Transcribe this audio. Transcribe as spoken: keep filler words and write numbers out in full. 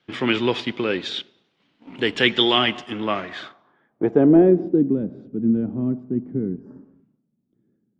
from his lofty place. They take delight in lies. With their mouths they bless, but in their hearts they curse.